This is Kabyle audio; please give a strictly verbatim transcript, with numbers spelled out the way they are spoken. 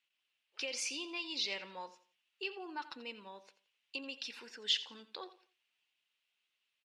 Kker syin ay ijiṛmeḍ, iwumi aqmimeḍ, imi k-ifut uckunṭuḍ?